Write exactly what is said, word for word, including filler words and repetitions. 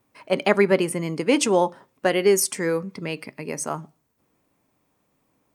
And everybody's an individual, but it is true to make, I guess, a